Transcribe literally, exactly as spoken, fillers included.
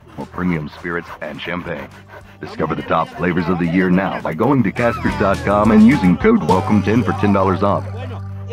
more premium spirits, and champagne. Discover the top flavors of the year now by going to Caskers dot com and using code WELCOME ten for ten dollars off.